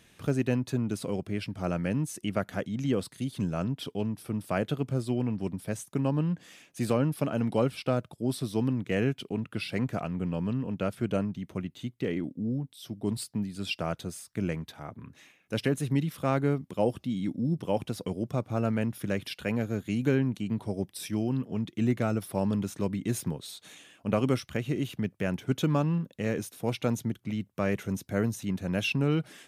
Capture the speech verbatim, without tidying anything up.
Präsidentin des Europäischen Parlaments, Eva Kaili aus Griechenland, und fünf weitere Personen wurden festgenommen. Sie sollen von einem Golfstaat große Summen Geld und Geschenke angenommen und dafür dann die Politik der E U zugunsten dieses Staates gelenkt haben. Da stellt sich mir die Frage, braucht die E U, braucht das Europaparlament vielleicht strengere Regeln gegen Korruption und illegale Formen des Lobbyismus? Und darüber spreche ich mit Bernd Hüttemann. Er ist Vorstandsmitglied bei Transparency International